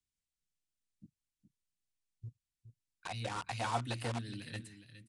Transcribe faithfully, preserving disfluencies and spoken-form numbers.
هي هي عبلة كامل اللي قالتها.